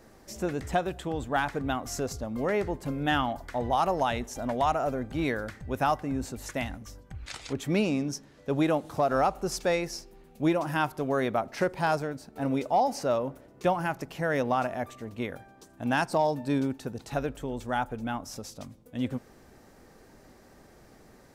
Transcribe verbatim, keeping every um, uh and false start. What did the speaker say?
Thanks to the Tether Tools Rapid Mount system, we're able to mount a lot of lights and a lot of other gear without the use of stands, which means that we don't clutter up the space, we don't have to worry about trip hazards, and we also don't have to carry a lot of extra gear. And that's all due to the Tether Tools Rapid Mount system. And you can